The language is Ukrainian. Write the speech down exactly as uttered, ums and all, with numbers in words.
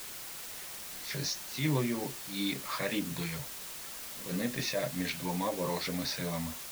Це з цілою і Харібдою винитися між двома ворожими силами.